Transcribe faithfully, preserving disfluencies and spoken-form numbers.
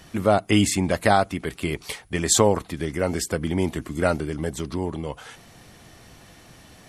e i sindacati, perché delle sorti del grande stabilimento, il più grande del Mezzogiorno,